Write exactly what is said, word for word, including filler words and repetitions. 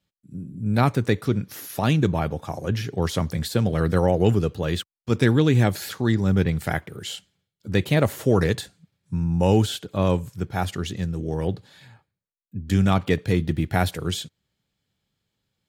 not that they couldn't find a Bible college or something similar. They're all over the place, but they really have three limiting factors. They can't afford it. Most of the pastors in the world do not get paid to be pastors.